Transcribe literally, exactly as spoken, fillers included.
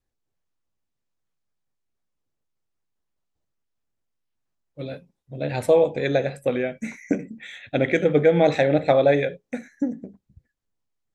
ولا ولا هصوت، ايه اللي هيحصل يعني؟ انا كده بجمع الحيوانات حواليا.